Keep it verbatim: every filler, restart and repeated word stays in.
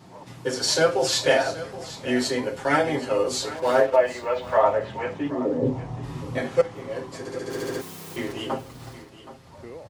is a simple step using the priming hose supplied by U S Products with the and hooking it to the U V.